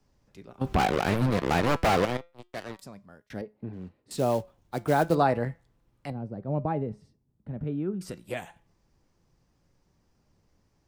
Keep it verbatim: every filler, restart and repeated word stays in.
dude, I'll buy a lighter. I need a lighter. I'll buy a lighter. They're selling merch, right? Mm-hmm. So I grabbed the lighter, and I was like, I want to buy this. Can I pay you? He said, yeah.